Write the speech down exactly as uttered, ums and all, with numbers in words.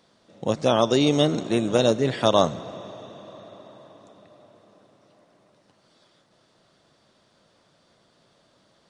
وتعظيما للبلد الحرام.